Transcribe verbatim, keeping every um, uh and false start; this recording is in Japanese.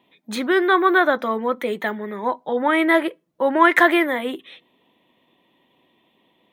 自分のものだと思っていたものを思い投げ、思いかけない